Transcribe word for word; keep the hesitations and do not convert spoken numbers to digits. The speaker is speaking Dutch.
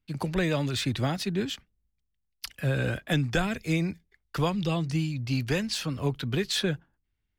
Een compleet andere situatie dus. Uh, en daarin kwam dan die, die wens van ook de Britse